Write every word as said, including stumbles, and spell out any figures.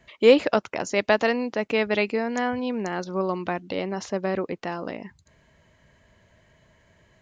Jejich odkaz je patrný také v regionálním názvu Lombardie na severu Itálie.